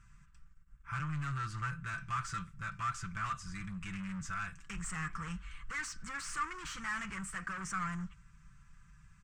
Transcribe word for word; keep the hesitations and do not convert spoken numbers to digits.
How do we know those that box of that box of ballots is even getting inside? Exactly. There's there's so many shenanigans that goes on.